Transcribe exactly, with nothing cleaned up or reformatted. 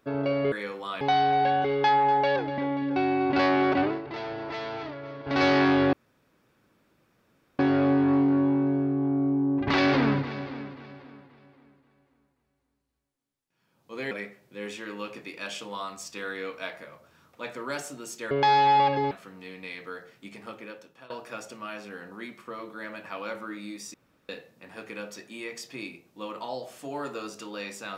stereo line. Well, there, there's your look at the Echelon Stereo Echo. Like the rest of the stereo from New Neighbor, you can hook it up to Pedal Customizer and reprogram it however you see it, and hook it up to E X P. Load all four of those delay sounds